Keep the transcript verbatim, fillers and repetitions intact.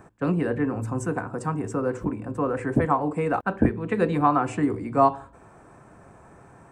整体的这种层次感和腔体色的处理做的是非常 OK 的。那腿部这个地方呢是有一个